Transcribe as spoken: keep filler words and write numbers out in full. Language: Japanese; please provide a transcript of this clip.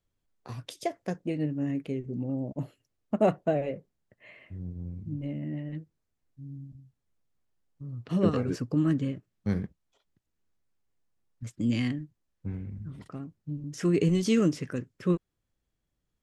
飽きちゃったっていうのでもないけれども、はい。うん、ねえ、うん、パワーがそこまでですね。うん、なんか、うん、そういう エヌジーオー の世界、